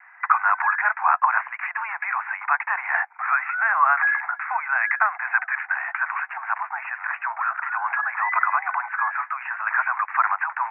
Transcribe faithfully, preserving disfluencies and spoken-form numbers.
Konabul gardła oraz likwiduje wirusy i bakterie. Weź Neoaskin, twój lek antyseptyczny. Przed użyciem zapoznaj się z treścią ulotki dołączonej do opakowania bądź skonsultuj się z lekarzem lub farmaceutą.